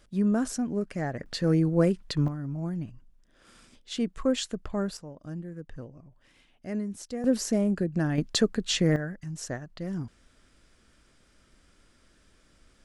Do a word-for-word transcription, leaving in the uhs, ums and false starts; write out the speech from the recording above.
You mustn't look at it till you wake tomorrow morning." She pushed the parcel under the pillow, and instead of saying good night, took a chair and sat down.